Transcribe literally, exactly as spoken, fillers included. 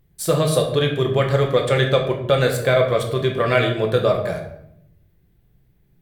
ଶହ ସତୁରି ପୂର୍ବଠାରୁ ପ୍ରଚଳିତ ପୁଟ୍ଟନେସ୍କାର ପ୍ରସ୍ତୁତି ପ୍ରଣାଳୀ ମୋତେ ଦରକାର।